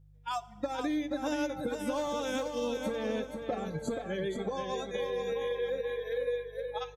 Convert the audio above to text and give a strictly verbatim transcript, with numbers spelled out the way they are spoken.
اولین حرف ظاهر بچه ایوانه